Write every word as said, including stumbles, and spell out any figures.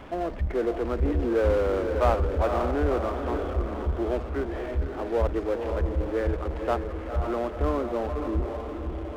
Que l'automobile euh, va droit dans le mur, dans le sens où nous ne pourrons plus avoir des voitures individuelles comme ça longtemps, donc